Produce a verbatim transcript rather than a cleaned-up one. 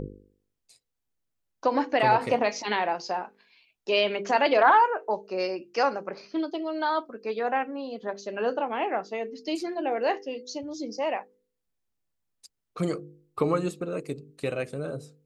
¿Cómo ¿Cómo esperabas que qué? reaccionara? O sea, ¿que me echara a llorar o que, qué onda? Porque es que no tengo nada por qué llorar ni reaccionar de otra manera. O sea, yo te estoy diciendo la verdad, estoy siendo sincera. Coño, ¿cómo yo esperaba que, que reaccionaras?